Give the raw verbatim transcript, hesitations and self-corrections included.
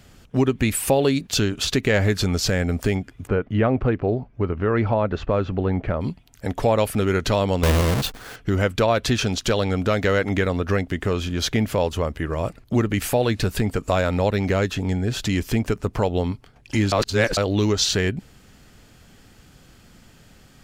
Would it be folly to stick our heads in the sand and think that young people with a very high disposable income and quite often a bit of time on their hands, who have dietitians telling them don't go out and get on the drink because your skin folds won't be right, would it be folly to think that they are not engaging in this? Do you think that the problem is, as Lewis said,